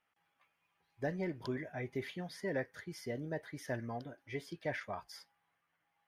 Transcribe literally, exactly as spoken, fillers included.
Daniel Brühl a été fiancé à l'actrice et animatrice allemande Jessica Schwartz.